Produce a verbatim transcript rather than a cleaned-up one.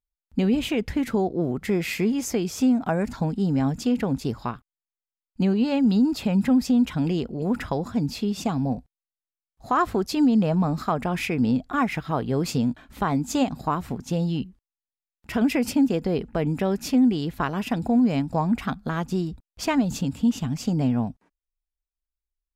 纽约市推出五至十一岁新儿童疫苗接种计划。纽约民权中心成立无仇恨区项目。华府居民联盟号召市民二十号游行反建华府监狱。城市清洁队本周清理法拉盛公园广场垃圾。下面请听详细内容。